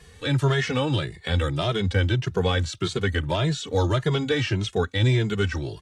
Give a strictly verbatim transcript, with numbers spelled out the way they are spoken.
Information only and are not intended to provide specific advice or recommendations for any individual.